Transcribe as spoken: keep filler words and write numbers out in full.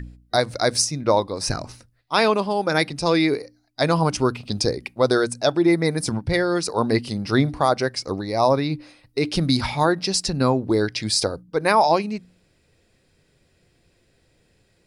I've I've seen it all go south. I own a home, and I can tell you, I know how much work it can take. Whether it's everyday maintenance and repairs or making dream projects a reality, it can be hard just to know where to start. But now all you need